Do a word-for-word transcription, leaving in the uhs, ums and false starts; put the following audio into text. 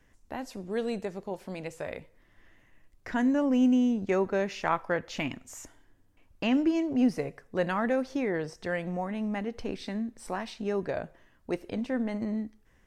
That's really difficult for me to say. Kundalini Yoga Chakra Chants. Ambient music Leonardo hears during morning meditation slash yoga with intermittent